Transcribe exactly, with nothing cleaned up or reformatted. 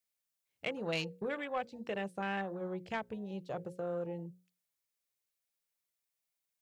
Anyway, we're rewatching Teresa. We're recapping each episode and